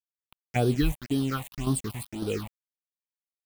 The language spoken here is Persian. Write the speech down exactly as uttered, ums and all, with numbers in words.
هرگز دیگه اینقدر شانس واسه سعودی